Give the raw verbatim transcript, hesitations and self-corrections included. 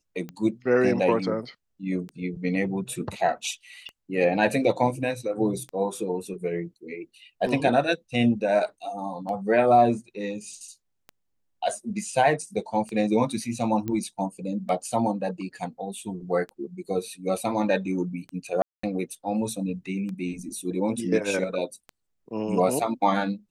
a good Very thing important. that you, you've, you've been able to catch. Yeah, and I think the confidence level is also also very great. I think mm-hmm. another thing that um, I've realized is, as besides the confidence, they want to see someone who is confident, but someone that they can also work with, because you are someone that they will be interacting with almost on a daily basis. So they want to yeah. make sure that mm-hmm. you are someone